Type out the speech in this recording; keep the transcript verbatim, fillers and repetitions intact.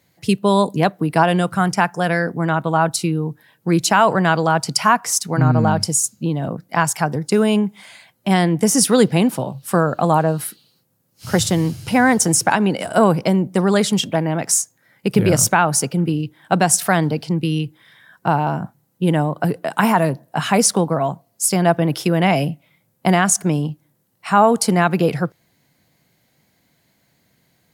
People, yep, we got a no contact letter. We're not allowed to reach out. We're not allowed to text. We're not mm. allowed to, you know, ask how they're doing. And this is really painful for a lot of Christian parents and, sp- I mean, oh, and the relationship dynamics. It can yeah. be a spouse. It can be a best friend. It can be, uh, you know, a, I had a, a high school girl stand up in a Q and A and ask me how to navigate her